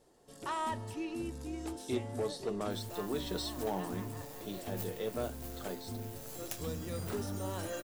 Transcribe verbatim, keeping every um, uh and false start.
It was the most delicious wine he had ever tasted.